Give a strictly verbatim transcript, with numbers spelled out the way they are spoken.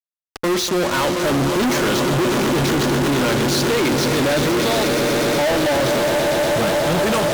personal outcome of interest with the interest of the United States, and as a result, all laws are. Right. We don't